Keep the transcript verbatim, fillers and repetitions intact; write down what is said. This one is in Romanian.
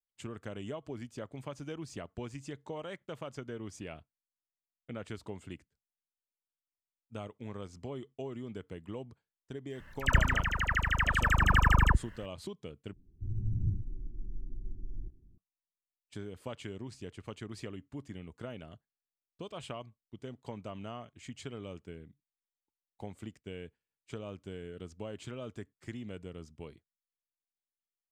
celor care iau poziție acum față de Rusia, poziție corectă față de Rusia în acest conflict. Dar un război oriunde pe glob trebuie condamnat. Așa cum o sută la sută trebuie. Ce face Rusia, ce face Rusia lui Putin în Ucraina, tot așa putem condamna și celelalte conflicte, celelalte războaie, celelalte crime de război.